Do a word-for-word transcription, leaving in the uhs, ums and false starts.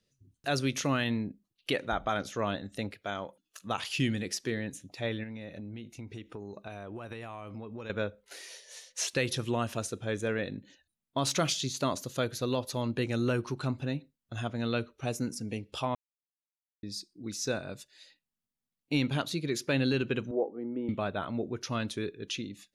as we try and get that balance right and think about that human experience and tailoring it and meeting people uh, where they are and whatever state of life, I suppose, they're in, our strategy starts to focus a lot on being a local company and having a local presence and being part of the we serve. Ian, perhaps you could explain a little bit of what we mean by that and what we're trying to achieve.